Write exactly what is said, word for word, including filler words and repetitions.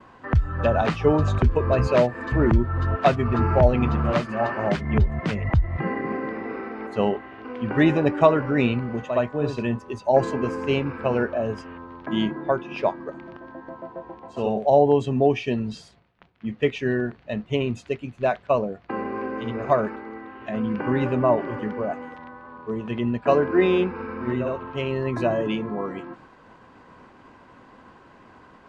that I chose to put myself through other than falling into drugs and alcohol to deal with the pain. So you breathe in the color green, which by coincidence is also the same color as the heart chakra. So all those emotions you picture and pain sticking to that color in your heart, and you breathe them out with your breath. Breathe in the color green, breathe out the pain and anxiety and worry.